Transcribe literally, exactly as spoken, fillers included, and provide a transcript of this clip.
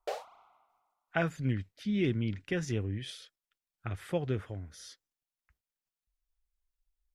Avenue Ty-Émile Caseyrus à Fort-de-France